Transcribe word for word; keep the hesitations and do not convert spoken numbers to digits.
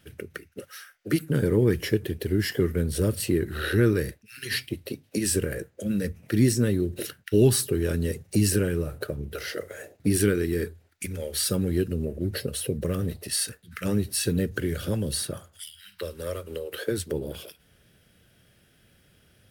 to bitno. Bitno jer ove četiri terorističke organizacije žele uništiti Izrael. One priznaju postojanje Izraela kao države. Izrael je imao samo jednu mogućnost, obraniti se. Obraniti se ne prije Hamasa, da naravno od Hezbolaha.